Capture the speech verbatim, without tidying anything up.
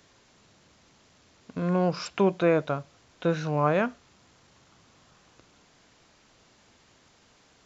ну что ты это ты злая